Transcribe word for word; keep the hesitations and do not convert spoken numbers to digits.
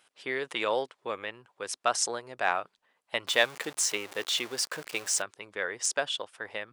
Here the old woman was bustling about, and Jem could see that she was cooking something very special for him.